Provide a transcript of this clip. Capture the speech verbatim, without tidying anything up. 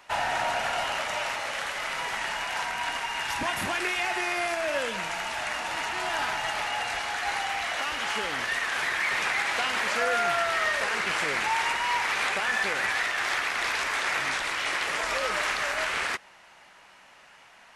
Sportfreunde Erwin! Dankeschön. Dankeschön. Dankeschön. Danke.